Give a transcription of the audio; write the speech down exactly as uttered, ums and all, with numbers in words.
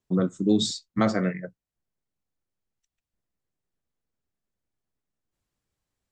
على الفلوس مثلا يعني.